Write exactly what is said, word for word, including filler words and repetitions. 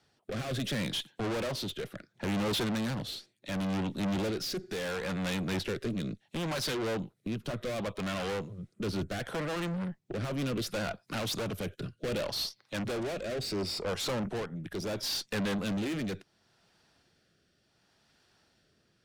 Well, how's he changed? Well, what else is different? Have you noticed anything else? And then you, and you let it sit there, and they, they start thinking. And you might say, well, you've talked a lot about the mental. Well, does his back hurt anymore? Well, how have you noticed that? How's that affect him? What else? And the what else's are so important, because that's, and then and leaving it